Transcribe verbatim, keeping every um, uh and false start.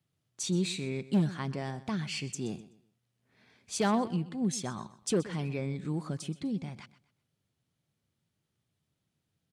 其实蕴含着大世界，小与不小，就看人如何去对待它。